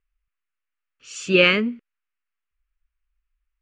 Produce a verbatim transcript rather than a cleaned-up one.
咸